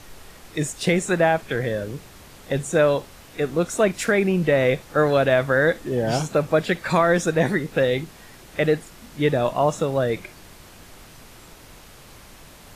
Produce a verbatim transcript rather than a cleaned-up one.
is chasing after him. And so it looks like Training Day or whatever. Yeah. Just a bunch of cars and everything. And it's, you know, also like